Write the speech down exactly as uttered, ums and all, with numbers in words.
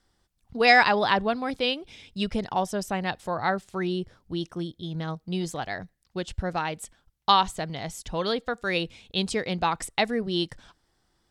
where I will add one more thing. You can also sign up for our free weekly email newsletter, which provides awesomeness totally for free into your inbox every week.